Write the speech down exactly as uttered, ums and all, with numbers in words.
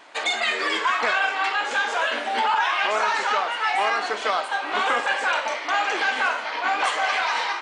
Можно сейчас, можно сейчас.